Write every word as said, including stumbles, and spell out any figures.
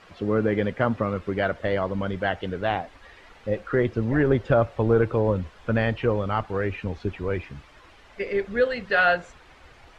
So where are they going to come from if we got to pay all the money back into that? It creates a really tough political and financial and operational situation. It really does.